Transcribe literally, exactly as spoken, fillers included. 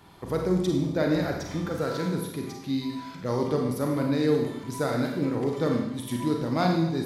fataucin mutane a cikin kasashen da suke ciki rahoton musamman na yau bisa naɗin rahoton studio tamani da